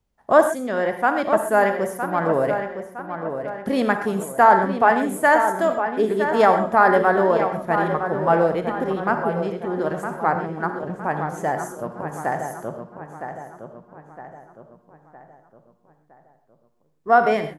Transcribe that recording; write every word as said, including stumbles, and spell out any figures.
Oh Signore, fammi passare questo malore, prima che installi un palinsesto e gli dia un tale valore che fa rima con malore di prima, quindi tu dovresti farmi una, un palinsesto, un sesto. Va bene.